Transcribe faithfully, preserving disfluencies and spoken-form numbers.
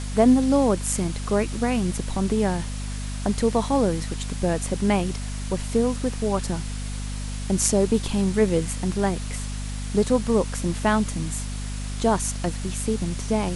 Then the Lord sent great rains upon the earth, until the hollows which the birds had made were filled with water, and so became rivers and lakes, little brooks and fountains, just as we see them today.